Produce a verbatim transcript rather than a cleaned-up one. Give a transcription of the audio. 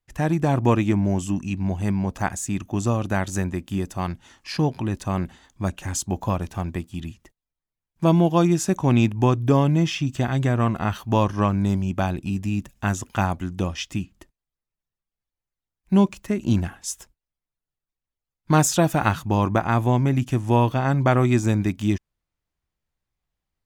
تری درباره موضوعی مهم و تأثیرگذار در زندگیتان، شغلتان و کسب و کارتان بگیرید و مقایسه کنید با دانشی که اگر آن اخبار را نمی بلعیدید از قبل داشتید. نکته این است: مصرف اخبار به عواملی که واقعاً برای زندگی